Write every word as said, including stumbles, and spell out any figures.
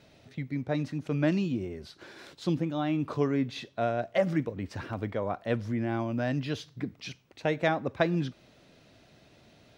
If you've been painting for many years, something I encourage uh, everybody to have a go at every now and then, just, just take out the paints.